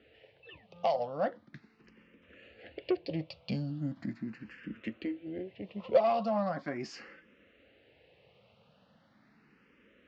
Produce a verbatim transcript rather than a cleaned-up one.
Alright. Oh, don't on my face.